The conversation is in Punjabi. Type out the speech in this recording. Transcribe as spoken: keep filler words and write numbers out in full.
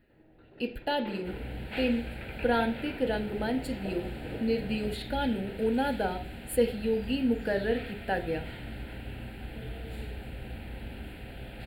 ਇਪਟਾ ਦਿਓ ਤਿੰਨ ਪ੍ਰਾਂਤਿਕ ਰੰਗਮੰਚ ਦਿਓ ਨਿਰਦਿਓਸ਼ਕਾਂ ਨੂੰ ਉਨ੍ਹਾਂ ਦਾ ਸਹਿਯੋਗੀ ਮੁਕਰਰ ਕੀਤਾ ਗਿਆ।